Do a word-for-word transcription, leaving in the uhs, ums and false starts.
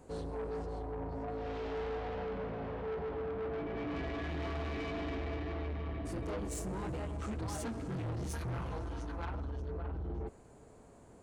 Så de små där producenterna